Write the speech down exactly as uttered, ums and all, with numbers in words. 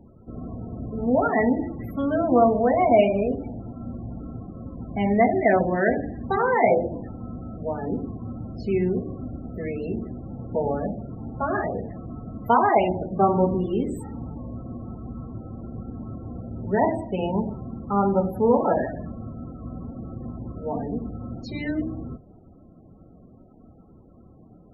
One flew away, and then there were five. One, two, three, four, five. Five bumblebees resting on the floor. One, two,